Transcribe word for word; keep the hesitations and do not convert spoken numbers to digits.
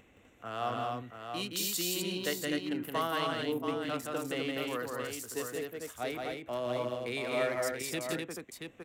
Um, each scene that you can find will be custom made for a specific type of A R activity.